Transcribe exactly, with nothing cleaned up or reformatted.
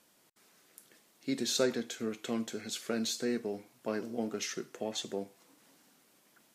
He decided to return to his friend's stable by the longest route possible.